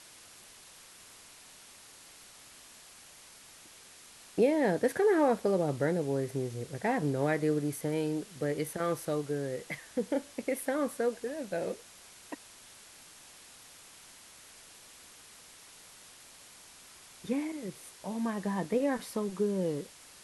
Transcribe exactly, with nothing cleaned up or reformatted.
Yeah, that's kind of how I feel about Burna Boy's music. Like I have no idea what he's saying, but it sounds so good. It sounds so good though. Yes. Oh my God, they are so good.